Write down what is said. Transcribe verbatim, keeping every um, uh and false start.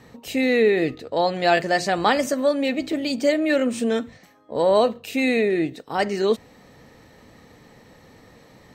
Küt. Olmuyor arkadaşlar. Maalesef olmuyor. Bir türlü itemiyorum şunu. Hop küt. Hadi dostum.